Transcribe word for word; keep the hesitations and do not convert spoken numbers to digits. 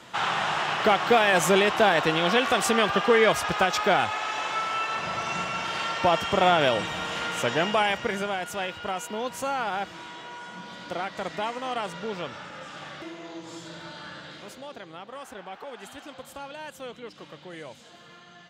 Какая залетает. И неужели там Семен Кокуев с пятачка подправил? Сагамбаев призывает своих проснуться. А трактор давно разбужен. Ну, смотрим, наброс Рыбакова действительно подставляет свою клюшку Кокуев.